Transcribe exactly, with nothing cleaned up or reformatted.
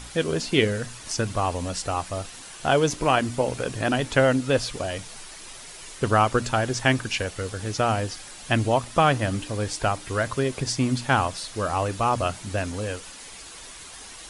"It was here," said Baba Mustapha. "I was blindfolded, and I turned this way." The robber tied his handkerchief over his eyes and walked by him till they stopped directly at Cassim's house, where Ali Baba then lived.